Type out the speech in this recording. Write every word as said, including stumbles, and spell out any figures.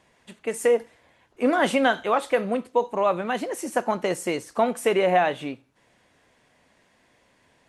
Porque você. Imagina, eu acho que é muito pouco provável. Imagina se isso acontecesse. Como que seria reagir?